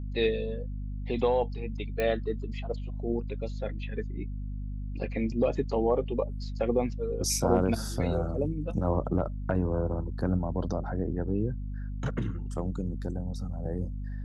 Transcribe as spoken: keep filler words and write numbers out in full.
ت- هضاب، تهد جبال، تهد مش عارف صخور، تكسر مش عارف ايه. لكن دلوقتي اتطورت وبقت تستخدم في في بس حروب عارف نووية آه، وكلام من ده. لو لا ايوه، لو هنتكلم مع برضه على حاجه ايجابيه فممكن نتكلم مثلا على ايه،